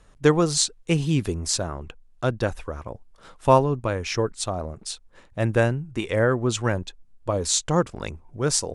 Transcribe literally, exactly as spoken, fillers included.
There was a heaving sound, a death rattle, followed by a short silence, and then the air was rent by a startling whistle.